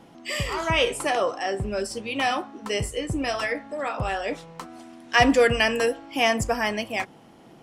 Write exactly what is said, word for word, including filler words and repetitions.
Alright, so as most of you know, this is Miller, the Rottweiler. I'm Jordan, I'm the hands behind the camera.